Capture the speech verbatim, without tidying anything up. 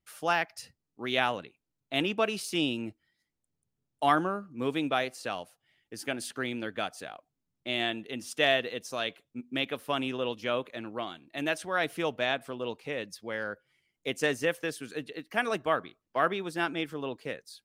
reflect reality. Anybody seeing armor moving by itself is going to scream their guts out. And instead, it's like, make a funny little joke and run. And that's where I feel bad for little kids, where it's as if this was, it, it's kind of like Barbie. Barbie was not made for little kids.